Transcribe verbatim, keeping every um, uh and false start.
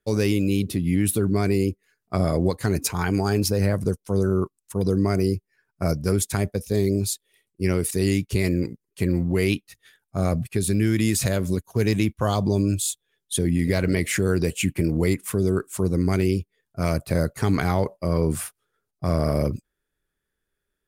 they need to use their money, uh, what kind of timelines they have their, for their for their money, uh, those type of things. You know, if they can can wait, uh, because annuities have liquidity problems, so you got to make sure that you can wait for the for the money uh, to come out of uh,